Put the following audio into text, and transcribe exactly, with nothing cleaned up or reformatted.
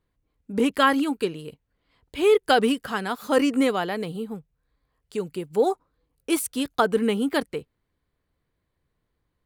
بھکاریوں کے لیے پھر کبھی کھانا خریدنے والا نہیں ہوں کیونکہ وہ اس کی قدر نہیں کرتے۔